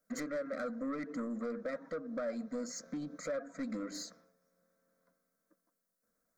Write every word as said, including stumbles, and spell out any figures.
Engine and Alboreto were backed up by the Speed Trap figures.